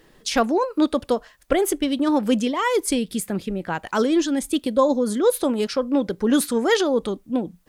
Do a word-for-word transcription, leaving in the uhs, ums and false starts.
Чавун, ну тобто, в принципі, від нього виділяються якісь там хімікати, але він же настільки довго з людством, якщо, ну, типу, людство вижило, то, ну,